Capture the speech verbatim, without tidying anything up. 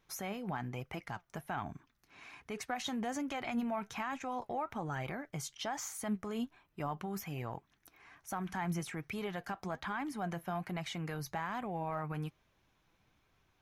say when they pick up the phone. The expression doesn't get any more casual or politer. It's just simply 여보세요. Sometimes it's repeated a couple of times when the phone connection goes bad or when you